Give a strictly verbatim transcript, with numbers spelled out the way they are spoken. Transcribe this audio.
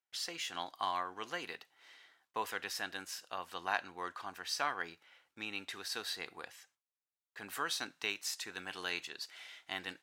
conversational are related. Both are descendants of the Latin word conversare, meaning to associate with. Conversant dates to the Middle Ages, and an